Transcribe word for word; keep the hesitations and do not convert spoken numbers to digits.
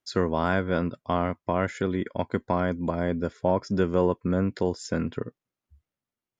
survive and are partially occupied by the Fox Developmental Center.